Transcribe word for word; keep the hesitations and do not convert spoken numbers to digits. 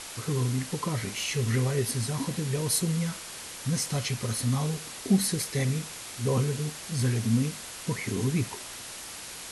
Похиловний покаже, що вживаються заходи для усунення нестачі персоналу у системі догляду за людьми похилого віку.